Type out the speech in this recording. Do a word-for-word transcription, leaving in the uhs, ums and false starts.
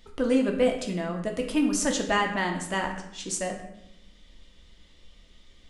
"Believe a bit, you know, that the king was such a bad man as that," she said.